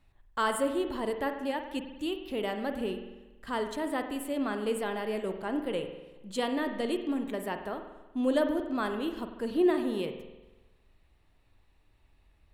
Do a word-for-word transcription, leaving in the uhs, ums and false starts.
आजही भारतातल्या कित्येक खेड्यांमध्ये खालच्या जातीचे मानले जाणाऱ्या लोकांकडे, ज्यांना दलित म्हंटलं जातं, मूलभूत मानवी हक्कही नाहीयेत.